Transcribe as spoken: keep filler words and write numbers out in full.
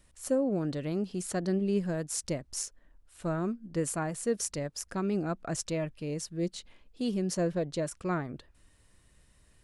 So wondering, he suddenly heard steps, firm, decisive steps coming up a staircase which he himself had just climbed.